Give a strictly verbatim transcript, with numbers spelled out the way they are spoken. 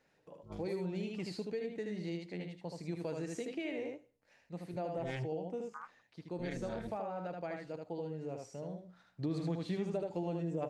Foi um link super inteligente que a gente conseguiu fazer sem querer, no final das é. contas, que começamos a falar da parte da colonização, dos motivos da colonização,